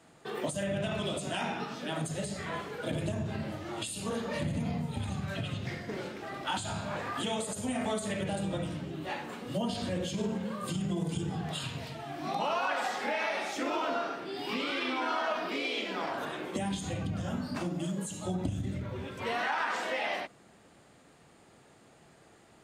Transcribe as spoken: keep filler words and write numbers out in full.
Vamos a repetir con dos, ¿verdad? Mira, ¿sabes? Repita. Segura? Repita, repita, repita. Așa, eu o să spun, apoi o să repetați după mine. Moș Crăciun, vino, vino. Moș Crăciun, vino, vino. Te așteptăm cu minți copii. Te așteptăm.